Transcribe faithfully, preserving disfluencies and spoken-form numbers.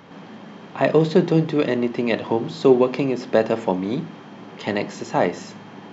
I also don't do anything at home so walking is better for me can exercise